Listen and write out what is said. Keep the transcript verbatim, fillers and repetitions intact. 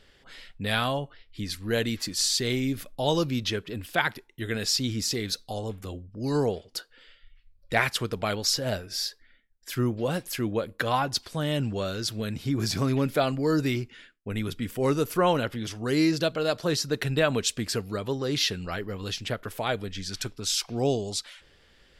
Now he's ready to save all of Egypt. In fact, you're going to see he saves all of the world. That's what the Bible says. Through what? Through what God's plan was when he was the only one found worthy, when he was before the throne, after he was raised up out of that place of the condemned, which speaks of Revelation, right? Revelation chapter five, when Jesus took the scrolls.